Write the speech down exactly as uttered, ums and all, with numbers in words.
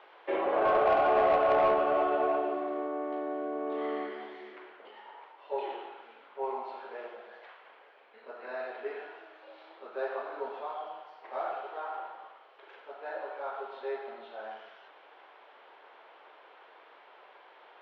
God, voor onze gemeente. Dat wij het licht, dat wij van u ontvangen, uitgedragen, dat wij elkaar tot zegen zijn.